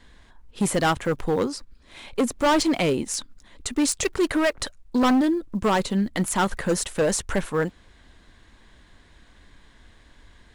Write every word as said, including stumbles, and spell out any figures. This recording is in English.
he said after a pause. "It's Brighton A's. To be strictly correct, London, Brighton and South Coast first preference."